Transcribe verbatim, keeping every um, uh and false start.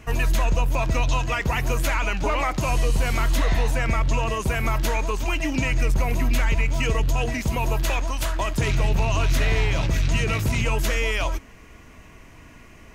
Turn this motherfucker up like Rikers Island, bro. My thuggers and my cripples and my blooders and my brothers. When you niggas gon' unite and kill the police motherfuckers, or take over a jail, get them C O's hell.